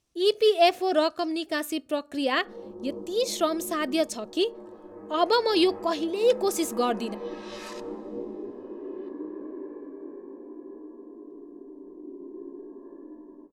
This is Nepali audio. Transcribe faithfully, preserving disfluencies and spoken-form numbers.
इपिएफओ रकम निकासी प्रक्रिया यति श्रमसाध्य छ कि अब म यो कहिल्यै कोसिस गर्दिनँ।